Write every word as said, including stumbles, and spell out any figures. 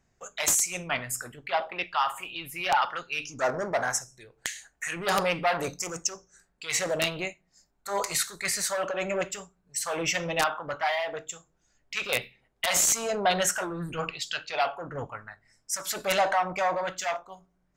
S C N minus का, जो कि आपके लिए काफी इजी है, आप लोग एक ही बार में बना सकते हो। फिर भी हम एक बार देखते हैं बच्चों कैसे बनाएंगे। तो इसको कैसे सॉल्व करेंगे बच्चों, सॉल्यूशन मैंने आपको बताया है बच्चों, ठीक है। एस सी एन माइनस का लुईस डॉट स्ट्रक्चर आपको ड्रॉ करना है। सबसे पहला काम क्या होगा बच्चों, आपको